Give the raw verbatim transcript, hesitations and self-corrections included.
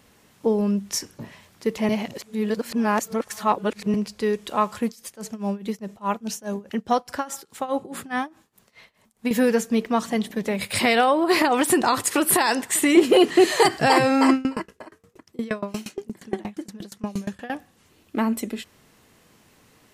Und dort haben wir dort angekreuzt, dass wir mal mit unseren Partnern eine Podcast-Folge aufnehmen sollen. Wie viel das mitgemacht haben, spielt eigentlich keine Rolle, aber es waren achtzig Prozent ähm, ja, jetzt haben wir gedacht, dass wir das mal machen. Wir haben sie bestimmt.